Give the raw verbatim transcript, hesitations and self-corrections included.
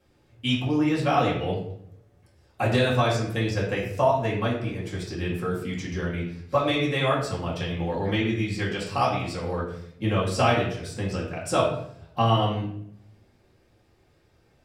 Equally as valuable, identify some things that they thought they might be interested in for a future journey, but maybe they aren't so much anymore, or maybe these are just hobbies or, you know, side interests, things like that. So, um,